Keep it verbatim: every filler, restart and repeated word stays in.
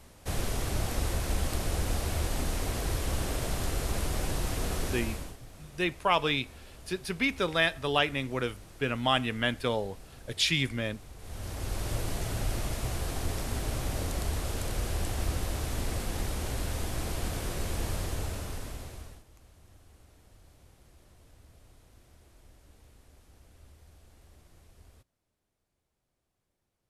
They, they probably to, to beat the la the Lightning would have been a monumental achievement.